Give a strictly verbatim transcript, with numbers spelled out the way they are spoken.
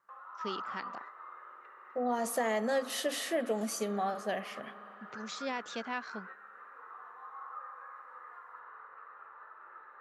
可以看到。哇塞，那是市中心吗？算是？不是呀，铁塔很